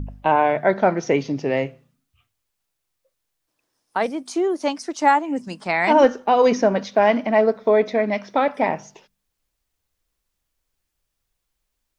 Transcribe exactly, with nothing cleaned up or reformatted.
our, our conversation today. I did too. Thanks for chatting with me, Karen. Oh, it's always so much fun, and I look forward to our next podcast.